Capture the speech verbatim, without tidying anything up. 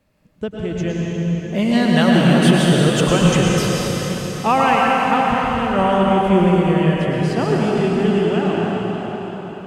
The pigeon. And now the answers to those questions. All right, how confident are all of you feeling in your answers? Some of you did really well.